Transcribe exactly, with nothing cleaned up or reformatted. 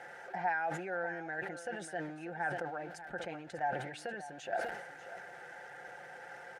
have, you're an American citizen, you have the rights pertaining to that of your citizenship.